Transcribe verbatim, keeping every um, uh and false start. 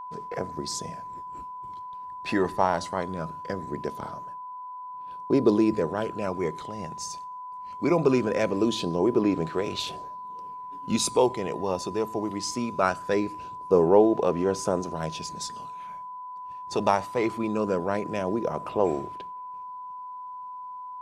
every sin. Purify us right now, every defilement. We believe that right now we are cleansed. We don't believe in evolution, Lord. We believe in creation. You spoke and it was. So therefore we receive by faith the robe of your son's righteousness, Lord. So by faith we know that right now we are clothed